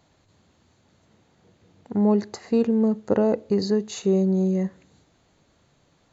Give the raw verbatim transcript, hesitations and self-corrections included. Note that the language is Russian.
мультфильмы про изучение